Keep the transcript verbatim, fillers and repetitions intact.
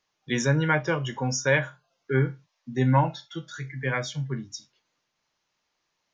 Les animateurs du concert, eux, démentent toute récupération politique.